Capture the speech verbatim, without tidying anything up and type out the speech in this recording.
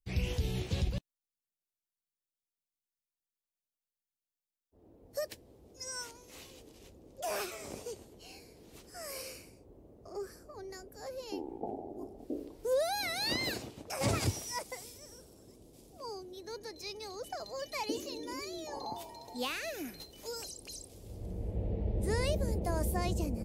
やあ、ずいぶんと遅いじゃない。